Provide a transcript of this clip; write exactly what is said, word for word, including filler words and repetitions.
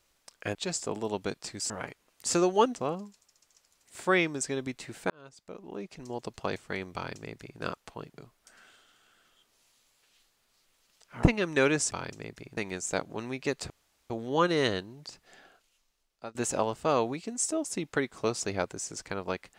and just a little bit too slow. Right. So the one slow frame is going to be too fast, but we can multiply frame by maybe not zero point two. The thing I'm noticing by maybe thing is that when we get to one end of this L F O, we can still see pretty closely how this is kind of like